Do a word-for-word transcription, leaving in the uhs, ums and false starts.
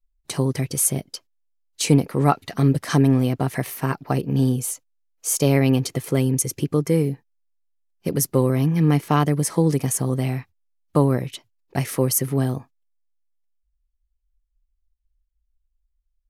told her to sit. Tunic rocked unbecomingly above her fat white knees, staring into the flames as people do. It was boring, and my father was holding us all there, bored by force of will.